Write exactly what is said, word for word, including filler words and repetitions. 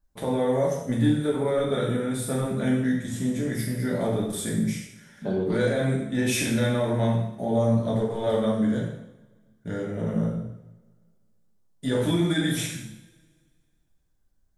Atalar var. Midilli bu arada Yunanistan'ın en büyük ikinci mi üçüncü adasıymış. Ve Evet. en yeşil, en orman olan adalardan biri. Ee, yapılır dedik.